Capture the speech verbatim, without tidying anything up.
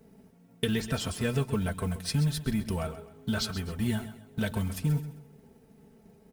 Él está asociado con la conexión espiritual, la sabiduría, la conciencia